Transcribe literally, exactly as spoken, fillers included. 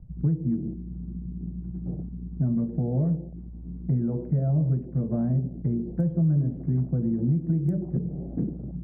with you. Number four, a locale which provides a special ministry for the uniquely gifted.